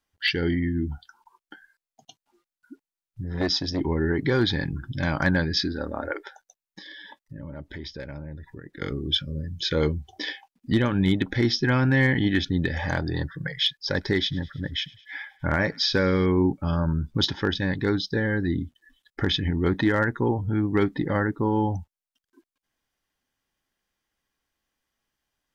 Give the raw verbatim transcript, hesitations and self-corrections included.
show you this is the order it goes in. Now I know this is a lot of, you know, when I paste that on there, look where it goes. So you don't need to paste it on there, you just need to have the information, citation information. Alright, so um, what's the first thing that goes there? The person who wrote the article, who wrote the article.